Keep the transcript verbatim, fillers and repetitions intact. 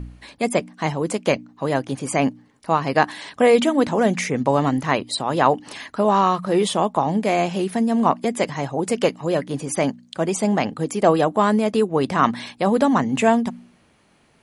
一直係好積極，好有建設性。佢話係噶，佢哋將會討論全部嘅問題，所有。佢話佢所講嘅氣氛音樂一直係好積極，好有建設性。嗰啲聲明，佢知道有關呢一啲會談有好多文章。